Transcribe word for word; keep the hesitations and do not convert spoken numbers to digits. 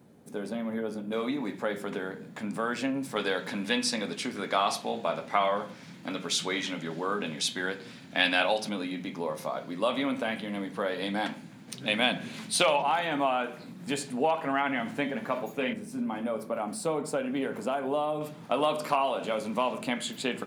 If there's anyone here who doesn't know you, we pray for their conversion, for their convincing of the truth of the gospel by the power and the persuasion of your word and your spirit, and that ultimately you'd be glorified. We love you and thank you, and we pray, amen. Amen. So I am uh, just walking around here. I'm thinking a couple things. It's in my notes, but I'm so excited to be here because I love, I loved college. I was involved with Campus Crusade for